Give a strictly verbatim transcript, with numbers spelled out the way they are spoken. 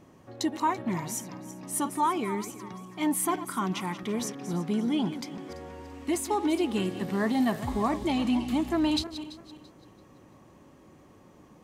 to partners, suppliers, and subcontractors will be linked. This will mitigate the burden of coordinating information